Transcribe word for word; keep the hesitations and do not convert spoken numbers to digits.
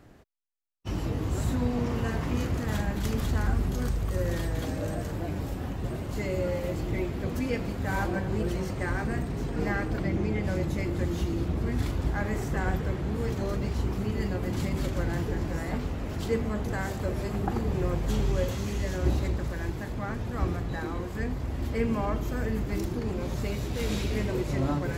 Sulla pietra di Sanford eh, c'è scritto: qui abitava Luigi Scala, nato nel millenovecentocinque, arrestato due dodici millenovecentoquarantatré, deportato ventuno due millenovecentoquarantaquattro a Mauthausen e morto il ventuno sette millenovecentoquarantaquattro.